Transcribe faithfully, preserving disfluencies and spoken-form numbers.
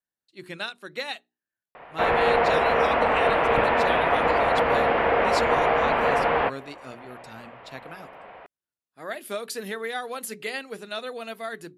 You cannot forget my man Johnny Rocket Adams and the Johnny Rocket Launchpad. These are all podcasts worthy of your time. Check them out. All right, folks, and here we are once again with another one of our debate